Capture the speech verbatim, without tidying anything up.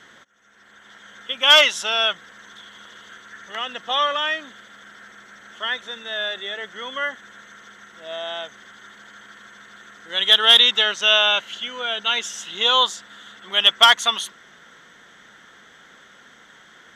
Okay guys, uh, we're on the power line. Frank's in the, the other groomer. Uh, we're gonna get ready. There's a few uh, nice hills. I'm gonna pack some